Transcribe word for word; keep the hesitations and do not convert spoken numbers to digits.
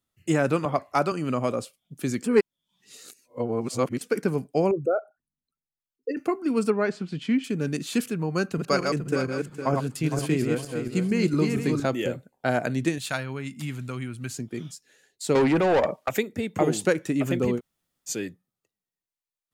Yeah, I don't know how. I don't even know how that's physically. Or so, perspective of all of that, it probably was the right substitution, and it shifted momentum back into Argentina's favor. He made loads of things happen, yeah. uh, and he didn't shy away, even though he was missing things. So you know what? I think people I respect it, even though. People, see,